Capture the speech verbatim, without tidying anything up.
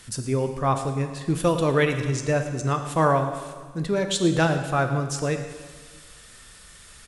said the old profligate, who felt already that his death was not far off, and who actually died five months later.